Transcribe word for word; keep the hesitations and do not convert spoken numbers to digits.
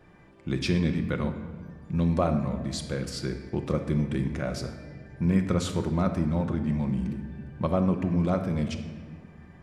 Le ceneri, però, non vanno disperse o trattenute in casa, né trasformate in orridi monili, ma vanno tumulate nel cielo.